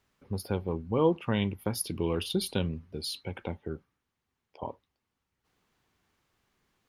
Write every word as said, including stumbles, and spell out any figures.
It must have a well-trained vestibular system, the spectator thought.